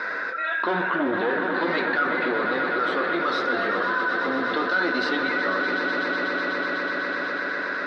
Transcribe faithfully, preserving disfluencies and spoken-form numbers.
Conclude come campione la sua prima stagione con un totale di sei vittorie.